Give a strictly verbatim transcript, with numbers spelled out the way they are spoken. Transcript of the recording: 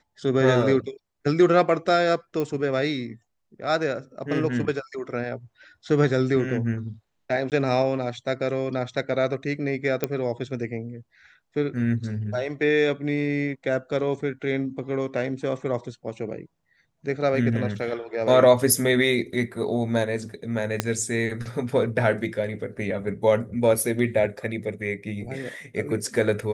सुबह जल्दी हाँ। उठो। जल्दी उठना पड़ता है अब तो सुबह भाई। याद है अपन हम्म लोग सुबह हम्म जल्दी उठ रहे हैं अब। सुबह जल्दी उठो, हम्म हम्म टाइम से नहाओ, नाश्ता करो, नाश्ता करा तो ठीक, नहीं किया तो फिर ऑफिस में देखेंगे। फिर हम्म हम्म हम्म टाइम पे अपनी कैब करो, फिर ट्रेन पकड़ो टाइम से और फिर ऑफिस पहुंचो भाई। देख रहा भाई हम्म कितना हम्म। स्ट्रगल हो गया और भाई। ऑफिस में भी एक वो मैनेज मैनेजर से बहुत डांट भी खानी पड़ती है, या फिर बॉस बॉस से भी डांट खानी पड़ती है कि भाई ये कुछ गलत हो